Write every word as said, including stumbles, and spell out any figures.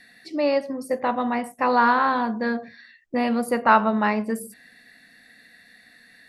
Mesmo, você estava mais calada, né, você estava mais assi